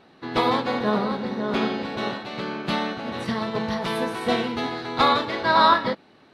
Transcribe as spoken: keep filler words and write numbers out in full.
On and on and on, time will pass the same. On and on and